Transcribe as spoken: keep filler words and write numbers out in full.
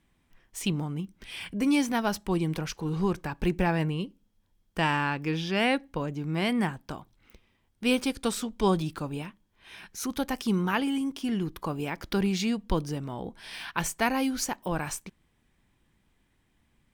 Simony. Dnes na vás pôjdem trošku z hurta. Pripravený? Takže poďme na to. Viete, kto sú plodíkovia? Sú to takí malilinkí ľudkovia, ktorí žijú pod zemou a starajú sa o rastliny.